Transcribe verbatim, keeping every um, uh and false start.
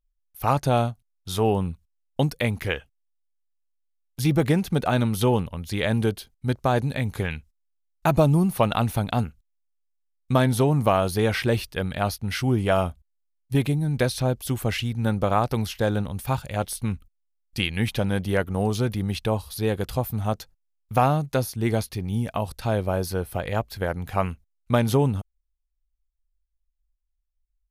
Vater, Sohn und Enkel. Sie beginnt mit einem Sohn und sie endet mit beiden Enkeln. Aber nun von Anfang an. Mein Sohn war sehr schlecht im ersten Schuljahr. Wir gingen deshalb zu verschiedenen Beratungsstellen und Fachärzten. Die nüchterne Diagnose, die mich doch sehr getroffen hat, war, dass Legasthenie auch teilweise vererbt werden kann. Mein Sohn